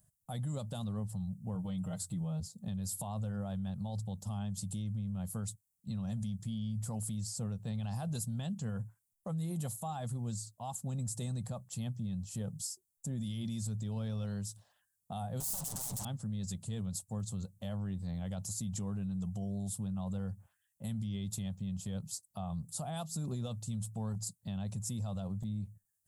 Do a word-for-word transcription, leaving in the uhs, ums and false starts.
I grew up down the road from where Wayne Gretzky was, and his father I met multiple times. He gave me my first, you know, M V P trophies sort of thing. And I had this mentor from the age of five who was off winning Stanley Cup championships through the eighties with the Oilers. Uh, it was such a good time for me as a kid when sports was everything. I got to see Jordan and the Bulls win all their N B A championships. Um, so I absolutely love team sports, and I could see how that would be